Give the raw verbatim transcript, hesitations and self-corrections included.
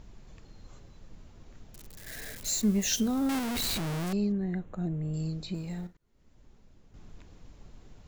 смешная семейная комедия